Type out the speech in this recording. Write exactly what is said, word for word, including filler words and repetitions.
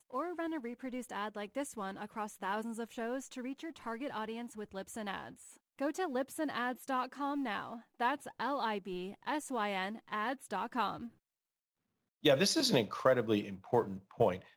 Or run a reproduced ad like this one across thousands of shows to reach your target audience with Libsyn Ads. Go to libsyn ads dot com now. That's L I B S Y N ads dot com. Yeah, this is an incredibly important point.